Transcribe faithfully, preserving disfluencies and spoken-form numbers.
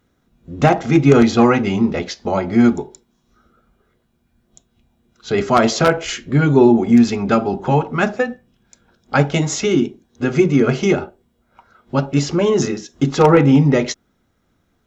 that video is already indexed by Google. So if I search Google using double quote method, I can see the video here. What this means is it's already indexed.